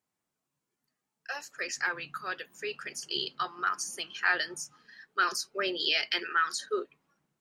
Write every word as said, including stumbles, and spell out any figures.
Earthquakes are recorded frequently on Mount Saint Helens, Mount Rainier, and Mount Hood.